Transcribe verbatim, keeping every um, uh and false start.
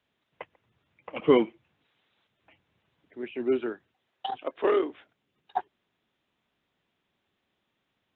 Approve. Commissioner Boozer. Approve.